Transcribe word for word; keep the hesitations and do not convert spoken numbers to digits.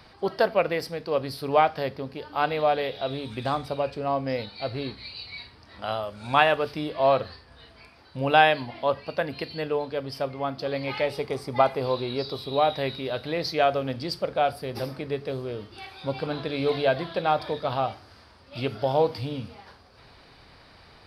उत्तर प्रदेश में तो अभी शुरुआत है, क्योंकि आने वाले अभी विधानसभा चुनाव में अभी आ, मायावती और मुलायम और पता नहीं कितने लोगों के अभी शब्दवान चलेंगे, कैसे कैसी बातें होगी। ये तो शुरुआत है कि अखिलेश यादव ने जिस प्रकार से धमकी देते हुए मुख्यमंत्री योगी आदित्यनाथ को कहा, ये बहुत ही